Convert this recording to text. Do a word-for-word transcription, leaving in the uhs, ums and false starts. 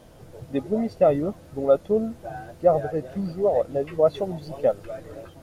Des bruits mystérieux, dont la tôle garderait toujours la vibration musicale.